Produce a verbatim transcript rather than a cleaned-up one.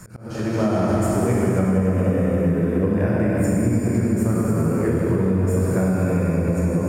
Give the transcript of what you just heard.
השירים הספורים וגם לא מעט נציגים בתקופת הכדורגל, כל שחקן בסדרות